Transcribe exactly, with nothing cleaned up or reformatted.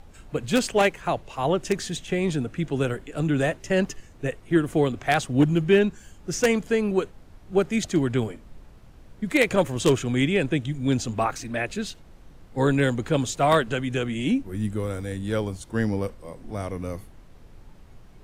But just like how politics has changed and the people that are under that tent that heretofore in the past wouldn't have been, the same thing with what these two are doing. You can't come from social media and think you can win some boxing matches or in there and become a star at W W E. Well, you go down there and yell and scream loud enough.